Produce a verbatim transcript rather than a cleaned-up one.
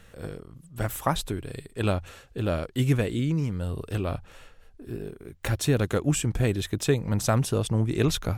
øh, være frastødt af, eller, eller ikke være enige med, eller øh, karakterer, der gør usympatiske ting, men samtidig også nogen, vi elsker.